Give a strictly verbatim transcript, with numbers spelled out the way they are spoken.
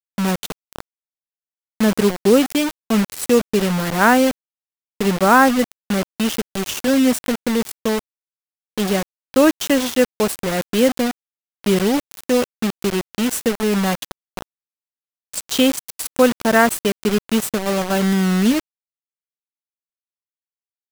На другой день он все перемарает, прибавит, напишет еще несколько листов, и я тотчас же после обеда беру все и переписываю начисто. Счесть, сколько раз я переписывала «Войну и мир»,